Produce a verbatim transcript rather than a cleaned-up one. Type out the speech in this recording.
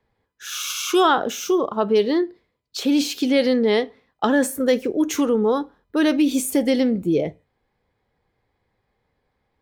Şu şu haberin çelişkilerini, arasındaki uçurumu böyle bir hissedelim diye.